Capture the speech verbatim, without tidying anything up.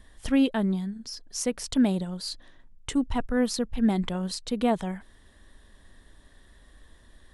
three onions, six tomatoes, two peppers or pimentos together.